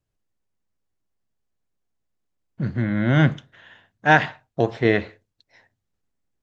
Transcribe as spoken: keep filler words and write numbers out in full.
อือหืออ่ะโอเค